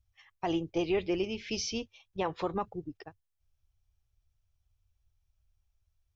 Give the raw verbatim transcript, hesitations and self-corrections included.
A l'interior de l'edifici i amb forma cúbica.